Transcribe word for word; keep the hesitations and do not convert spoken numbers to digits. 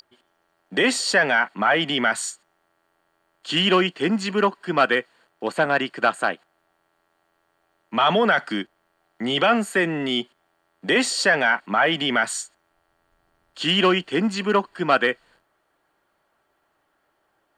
列車が参ります。黄色い点字ブロックまでお下がりください。まもなくにばん線に列車が参ります。黄色い点字ブロックまで